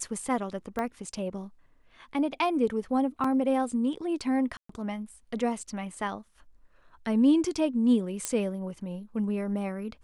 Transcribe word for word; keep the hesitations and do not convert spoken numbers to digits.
was settled at the breakfast table, and it ended with one of Armadale's neatly turned compliments addressed to myself. "I mean to take Neelie sailing with me when we are married,